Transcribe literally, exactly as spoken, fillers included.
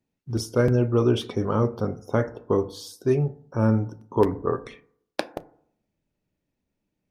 The Steiner brothers came out and attacked both Sting and Goldberg.